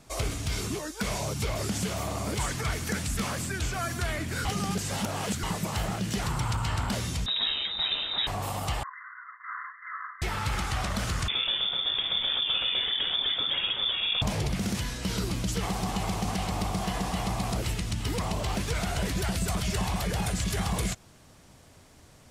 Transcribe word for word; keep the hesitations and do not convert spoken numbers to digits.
I make the choices I made. I lose touch never again.